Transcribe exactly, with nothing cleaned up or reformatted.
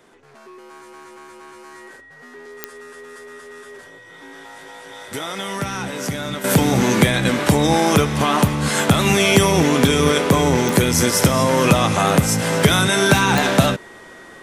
Gonna rise, gonna fall, getting pulled apart, and we all do it all, cause it's all our hearts. Gonna light up